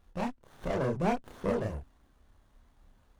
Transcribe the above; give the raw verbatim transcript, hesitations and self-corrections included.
That fellow, that fellow.